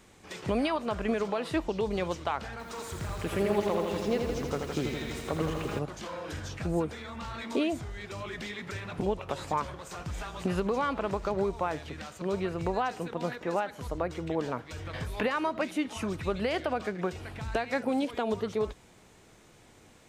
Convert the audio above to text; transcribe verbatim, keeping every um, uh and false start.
Но мне вот, например, у больших удобнее вот так. То есть у него там вот нет как подушки. Вот. Вот. И вот пошла. Не забываем про боковой пальчик. Многие забывают, он потом впивается, собаке больно. Прямо по чуть-чуть. Вот для этого как бы, так как у них там вот эти вот